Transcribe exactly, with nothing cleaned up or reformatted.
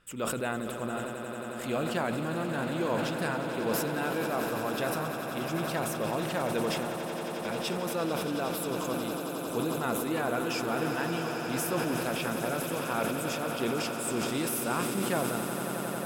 سولاخ دهنت کنن. خیال کردی منم ننه یابجیتم که واسه نقل رفت حاجتم یه جوری کسب حال کرده باشم؟ بچه مزلف لب سرخالی، خودت مزه عرق شوهر منی. بیست تا بورتشن‌تر از تو هر روز شب جلوش سجده سهو میکردن.